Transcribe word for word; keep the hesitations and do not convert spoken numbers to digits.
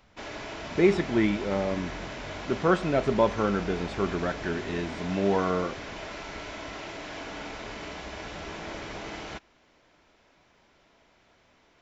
basically, um, the person that's above her in her business, her director, is more